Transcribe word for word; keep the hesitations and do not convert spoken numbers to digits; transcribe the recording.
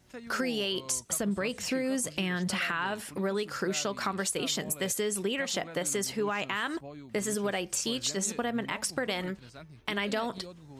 create some breakthroughs and to have really crucial conversations. This is leadership. This is who I am. This is what I teach. This is what I'm an expert in. And I don't